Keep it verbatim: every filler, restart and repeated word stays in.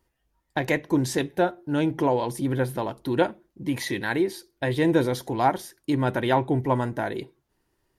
Aquest concepte no inclou els llibres de lectura, diccionaris, agendes escolars i material complementari.